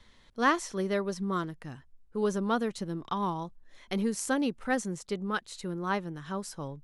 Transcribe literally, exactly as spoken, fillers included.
Lastly, there was Monica, who was a mother to them all, and whose sunny presence did much to enliven the household.